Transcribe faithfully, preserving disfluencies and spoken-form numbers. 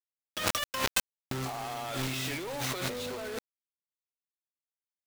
А Киселев — это человек,